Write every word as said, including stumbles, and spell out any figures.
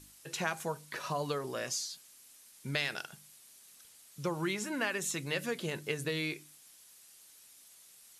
tap for colorless mana. The reason that is significant is they